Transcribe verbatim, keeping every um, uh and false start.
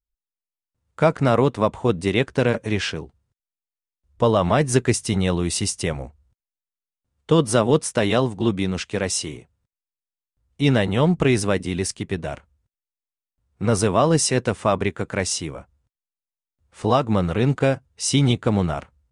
Как народ в обход директора решил поломать закостенелую систему. Тот завод стоял в глубинушке России. И на нем производили скипидар. Называлась эта фабрика красиво. Флагман рынка «Синий коммунар».